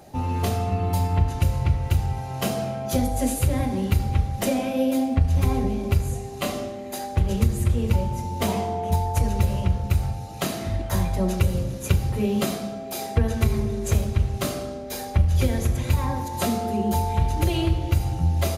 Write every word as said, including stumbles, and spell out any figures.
Just a sunny day in Paris. Please give it back to me. I don't need to be romantic. I just have to be me.